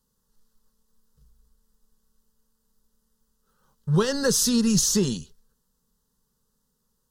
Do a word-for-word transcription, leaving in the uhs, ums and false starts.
When the C D C